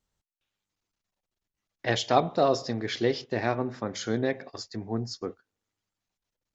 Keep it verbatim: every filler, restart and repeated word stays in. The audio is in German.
Er stammte aus dem Geschlecht der Herren von Schöneck aus dem Hunsrück.